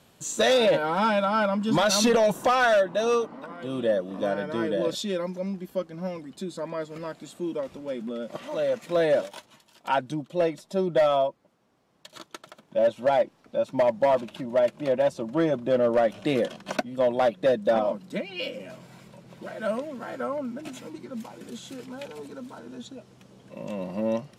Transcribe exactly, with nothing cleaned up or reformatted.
saying. All right, all right, I'm just my I'm, shit on fire, dude. Right, do that. We gotta right, do right. that. Well, shit, I'm, I'm gonna be fucking hungry too, so I might as well knock this food out the way, blood. Player, player. I do plates too, dog. That's right. That's my barbecue right there. That's a rib dinner right there. You gonna like that, dog? Oh damn. Right on, right on. Let me, let me get a bite of this shit, man. Let me get a bite of this shit. Uh huh.